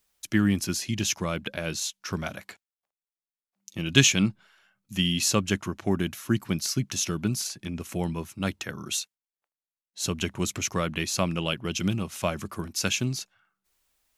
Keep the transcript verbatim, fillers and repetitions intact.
experiences he described as traumatic. In addition, the subject reported frequent sleep disturbance in the form of night terrors. Subject was prescribed a Somnolite regimen of five recurrent sessions,